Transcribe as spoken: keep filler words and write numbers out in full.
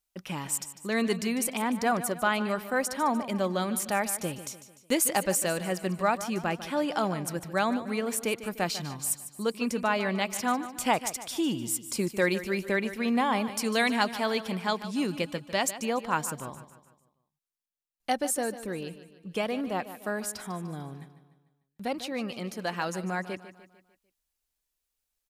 Podcast. Learn the do's and don'ts of buying your first home in the Lone Star State. This episode has been brought to you by Kelly Owens with Realm Real Estate Professionals. Looking to buy your next home? Text KEYS to three three three three nine to learn how Kelly can help you get the best deal possible. Episode three, Getting That First Home Loan. Venturing into the housing market